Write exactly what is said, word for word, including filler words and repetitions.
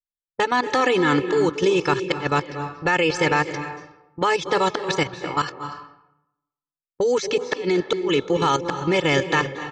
Tämän tarinan puut liikahtelevat, värisevät, vaihtavat asettua. Puuskittainen tuuli puhaltaa mereltä